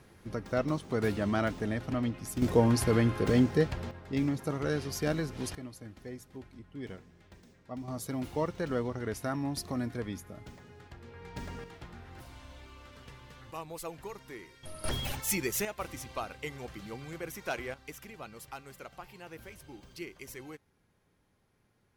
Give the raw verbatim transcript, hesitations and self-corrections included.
Contactarnos puede llamar al teléfono veinticinco once veinte veinte y en nuestras redes sociales búsquenos en Facebook y Twitter. Vamos a hacer un corte, luego regresamos con la entrevista. Vamos a un corte. Si desea participar en Opinión Universitaria, escríbanos a nuestra página de Facebook Y S U.